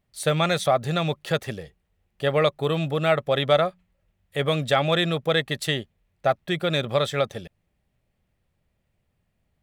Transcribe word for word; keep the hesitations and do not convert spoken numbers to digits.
ସେମାନେ ସ୍ୱାଧୀନ ମୁଖ୍ୟ ଥିଲେ, କେବଳ କୁରୁମ୍ବୁନାଡ୍ ପରିବାର ଏବଂ ଜାମୋରିନ୍ ଉପରେ କିଛି ତାତ୍ତ୍ୱିକ ନିର୍ଭରଶୀଳ ଥିଲେ ।